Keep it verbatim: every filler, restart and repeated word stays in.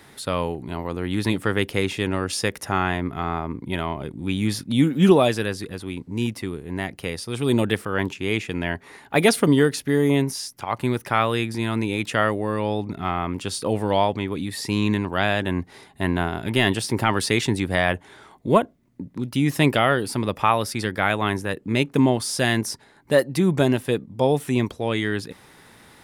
So, you know, whether we're using it for vacation or sick time, um, you know, we use u- utilize it as as we need to in that case. So there's really no differentiation there. I guess from your experience talking with colleagues, you know, in the H R world, um, just overall, maybe what you've seen and read, and and uh, again, just in conversations you've had, what do you think are some of the policies or guidelines that make the most sense, that do benefit both the employers